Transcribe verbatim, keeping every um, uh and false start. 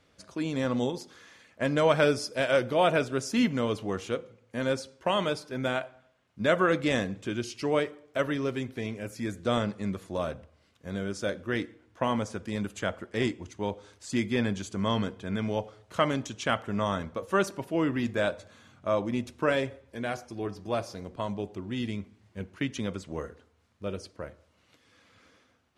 clean animals, and Noah has uh, God has received Noah's worship and has promised in that never again to destroy every living thing as he has done in the flood. And it was that great promise at the end of chapter eight, which we'll see again in just a moment, and then we'll come into chapter nine. But first, before we read that, uh, we need to pray and ask the Lord's blessing upon both the reading and preaching of his word. Let us pray.